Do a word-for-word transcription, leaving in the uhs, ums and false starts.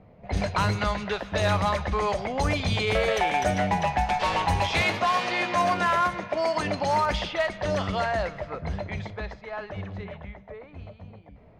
Un homme de fer un peu rouillé. J'ai vendu mon âme pour une brochette de rêve, une spécialité du pays.